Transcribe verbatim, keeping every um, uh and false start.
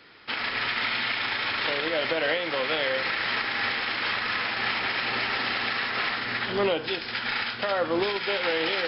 Okay, we got a better angle there. I'm going to just carve a little bit right here.